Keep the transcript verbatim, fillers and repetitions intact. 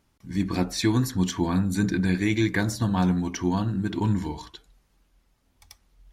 Vibrationsmotoren sind in der Regel ganz normale Motoren mit Unwucht.